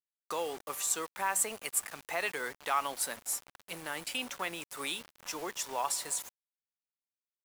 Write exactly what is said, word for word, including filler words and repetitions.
goal of surpassing its competitor Donaldson's. In nineteen twenty-three, George lost his